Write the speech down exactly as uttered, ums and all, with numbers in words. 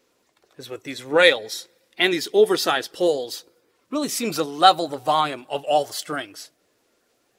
is with these rails and these oversized poles, really seems to level the volume of all the strings.